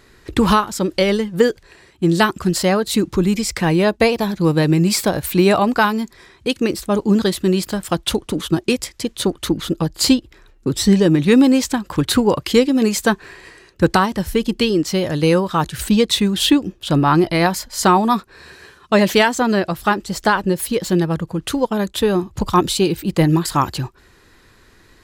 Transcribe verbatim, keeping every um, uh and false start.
Du har, som alle ved, en lang konservativ politisk karriere bag dig. Du har været minister af flere omgange. Ikke mindst var du udenrigsminister fra to tusind og et til to tusind og ti. Du er tidligere miljøminister, kultur- og kirkeminister. Det var dig, der fik ideen til at lave Radio fireogtyve syv, som mange af os savner. Og i halvfjerdserne og frem til starten af firserne var du kulturredaktør og programchef i Danmarks Radio.